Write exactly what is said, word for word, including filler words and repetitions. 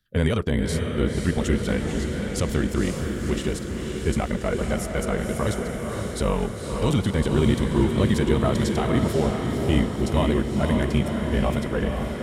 And then the other thing is the, the three-point shooting percentage is sub thirty-three, which just is not going to cut it. Like that's that's not even good for high school. So those are the two things that really need to improve. Like you said, Jaylen Brown was missing time, but even before he was gone, they were I think nineteenth in offensive rating.